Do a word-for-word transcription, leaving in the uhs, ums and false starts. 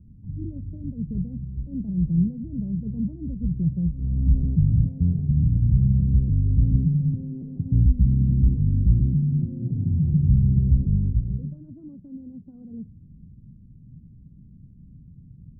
Y los treinta y siete entran con los vientos de componentes subflojos.